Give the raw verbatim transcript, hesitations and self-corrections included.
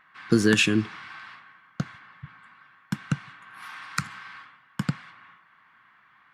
position.